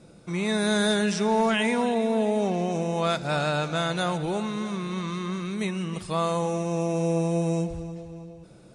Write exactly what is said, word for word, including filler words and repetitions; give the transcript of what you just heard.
من جوع وآمنهم من خوف